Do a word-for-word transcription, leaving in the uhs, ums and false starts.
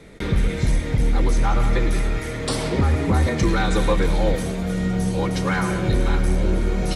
I was not offended, for I knew I had to rise above it all, or drown in my own